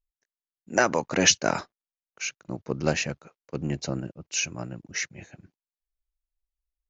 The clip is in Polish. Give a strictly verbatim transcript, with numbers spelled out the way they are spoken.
Na bok reszta! — krzyknął Podlasiak, podniecony otrzymanym uśmiechem.